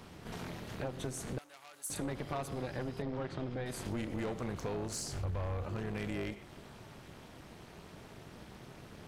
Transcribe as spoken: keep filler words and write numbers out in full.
have just done their hardest to make it possible that everything works on the base. We, we open and close about one hundred eighty-eight